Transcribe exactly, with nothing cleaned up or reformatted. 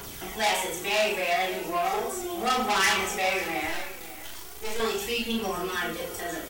Unless it's very rare in the world. Worldwide, it's very rare. There's only three people in mind that does it.